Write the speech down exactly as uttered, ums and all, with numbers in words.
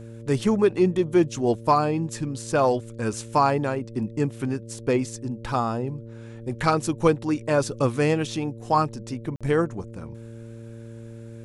The human individual finds himself as finite in infinite space and time, and consequently as a vanishing quantity compared with them.